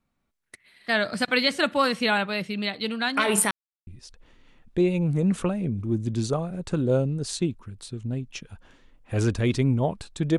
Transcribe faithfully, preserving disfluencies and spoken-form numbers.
Claro, o sea, pero ya se lo puedo decir ahora, puedo decir, mira, yo en un año... Avisa. Being inflamed with the desire to learn the secrets of nature, hesitating not to